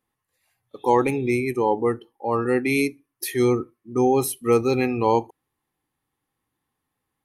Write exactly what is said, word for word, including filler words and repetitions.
Accordingly, Robert, already Theodore's brother-in-law,